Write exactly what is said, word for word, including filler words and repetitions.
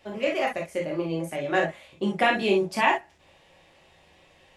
hasta que se termine esa llamada. En cambio, en chat,